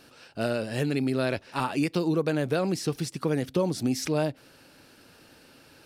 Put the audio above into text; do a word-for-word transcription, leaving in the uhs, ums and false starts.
Henry Miller. A je to urobené veľmi sofistikovane v tom zmysle,